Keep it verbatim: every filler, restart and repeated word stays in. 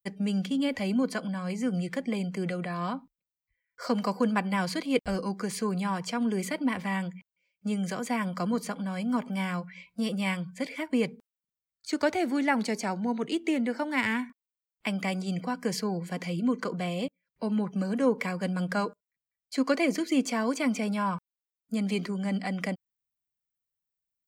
giật mình khi nghe thấy một giọng nói dường như cất lên từ đâu đó. Không có khuôn mặt nào xuất hiện ở ô cửa sổ nhỏ trong lưới sắt mạ vàng, nhưng rõ ràng có một giọng nói ngọt ngào, nhẹ nhàng, rất khác biệt. Chú có thể vui lòng cho cháu mua một ít tiền được không ạ? À? Anh ta nhìn qua cửa sổ và thấy một cậu bé ôm một mớ đồ cao gần bằng cậu. Chú có thể giúp gì cháu, chàng trai nhỏ? Nhân viên thu ngân ân cần.